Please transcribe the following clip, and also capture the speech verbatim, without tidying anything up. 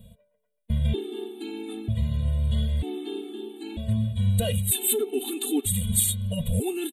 Tyd vir oggendgodsdiens op honderd